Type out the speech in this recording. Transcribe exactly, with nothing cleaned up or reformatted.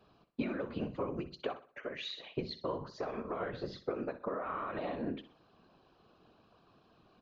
you're looking for witch doctors. He spoke some verses from the Quran and